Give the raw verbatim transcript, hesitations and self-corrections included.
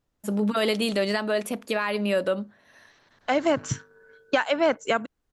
Bu böyle değildi. Önceden böyle tepki vermiyordum. Evet. Ya evet ya